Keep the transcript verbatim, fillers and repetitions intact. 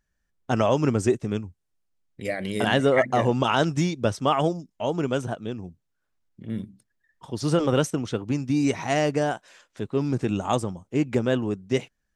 انا عمري ما زهقت منهم. يعني انا دي عايز أ... حاجه. هم عندي بسمعهم، عمري ما ازهق منهم. مم. خصوصا مدرسة المشاغبين دي حاجة في قمة العظمة، ايه الجمال والضحك.